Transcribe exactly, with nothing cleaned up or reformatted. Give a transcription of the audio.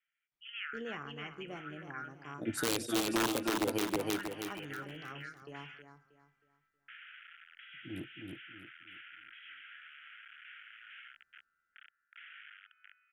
Ileana divenne monaca e si trasferì a vivere in Austria.